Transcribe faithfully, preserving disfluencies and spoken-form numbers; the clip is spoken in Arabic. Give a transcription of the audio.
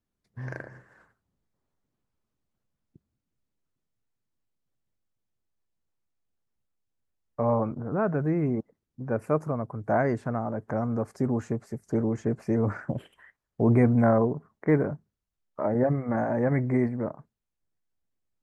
اه لا، ده دي ده فترة انا كنت عايش انا على الكلام ده، فطير وشيبسي، فطير وشيبسي و... وجبنة وكده. ايام ايام الجيش بقى.